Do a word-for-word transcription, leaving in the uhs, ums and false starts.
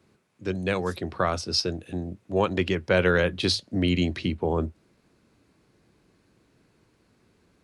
the networking process and, and wanting to get better at just meeting people and